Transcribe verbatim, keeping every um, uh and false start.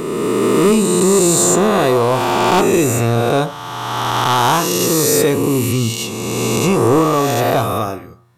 maior apresenta a arte do século vinte, de Ronald Carvalho.